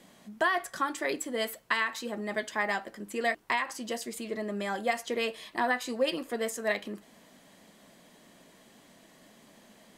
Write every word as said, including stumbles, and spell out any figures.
But contrary to this, I actually have never tried out the concealer. I actually just received it in the mail yesterday, and I was actually waiting for this so that I can